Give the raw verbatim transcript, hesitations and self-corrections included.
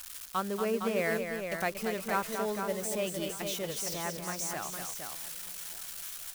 On the way there, if I could have got hold of an assegai, I should have stabbed myself.